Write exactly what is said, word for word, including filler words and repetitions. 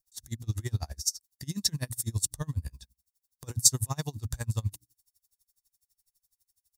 people realize the internet feels permanent, but its survival depends on